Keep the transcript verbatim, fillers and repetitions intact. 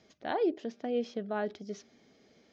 tak? I przestaje się walczyć, jest